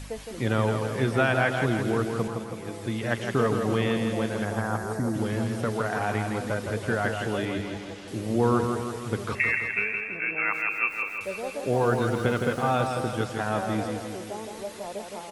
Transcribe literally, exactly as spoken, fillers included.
You know, is that actually worth the, the extra win, win and a half, two wins that we're adding with that pitcher actually worth the cost? Or does it benefit us to just have these